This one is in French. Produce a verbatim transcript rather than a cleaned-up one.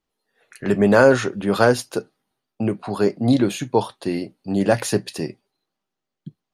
Les ménages, du reste, ne pourraient ni le supporter, ni l'accepter.